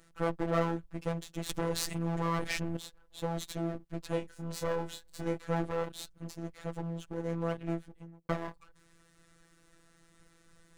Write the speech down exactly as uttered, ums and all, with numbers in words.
Crocodile began to disperse in all directions, so as to betake themselves to their coverts and to the caverns where they might live in the dark.